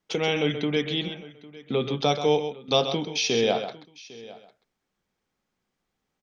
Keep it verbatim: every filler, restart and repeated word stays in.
Pertsonaren ohiturekin lotutako datu xeheak.